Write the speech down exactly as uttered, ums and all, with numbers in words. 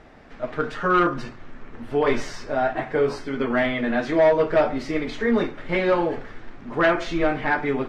A perturbed voice uh, echoes through the rain, and as you all look up, you see an extremely pale, grouchy, unhappy looking